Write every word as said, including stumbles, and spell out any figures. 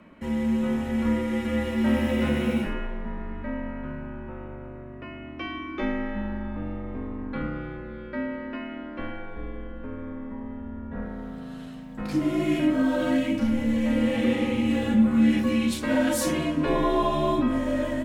Day by day, and with each passing moment